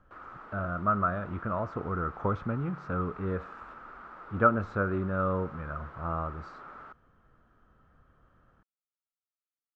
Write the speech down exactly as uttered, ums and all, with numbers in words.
uh, MonMaya, you can also order a course menu. So if you don't necessarily know, you know, uh, this